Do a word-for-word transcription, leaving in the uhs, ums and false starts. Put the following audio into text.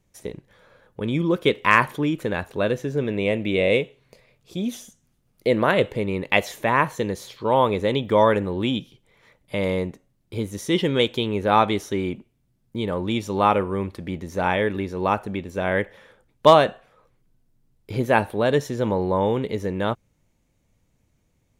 When you look at athletes and athleticism in the N B A, he's, in my opinion, as fast and as strong as any guard in the league. And his decision-making is obviously, you know, leaves a lot of room to be desired, leaves a lot to be desired. But his athleticism alone is enough